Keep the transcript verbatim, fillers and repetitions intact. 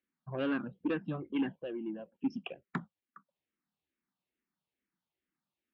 Mejora la respiración y la estabilidad física.